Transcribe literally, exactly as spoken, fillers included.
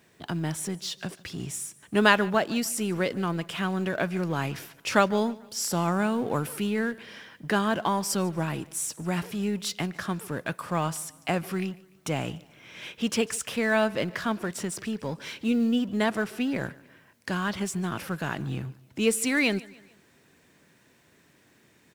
a message of peace. No matter what you see written on the calendar of your life, trouble, sorrow, or fear, God also writes refuge and comfort across every day. He takes care of and comforts his people. You need never fear. God has not forgotten you. The Assyrians